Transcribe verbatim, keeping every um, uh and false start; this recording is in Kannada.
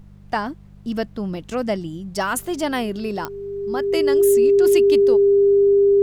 ಗೊತ್ತಾ, ಇವತ್ತು ಮೆಟ್ರೋದಲ್ಲಿ ಜಾಸ್ತಿ ಜನ ಇರ್ಲಿಲ್ಲ ಮತ್ತೆ ನಂಗ್ ಸೀಟು ಸಿಕ್ಕಿತ್ತು.